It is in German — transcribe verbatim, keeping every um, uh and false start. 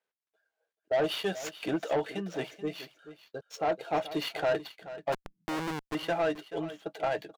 Gleiches gilt auch hinsichtlich der Zaghaftigkeit bei Sicherheit und Verteidigung.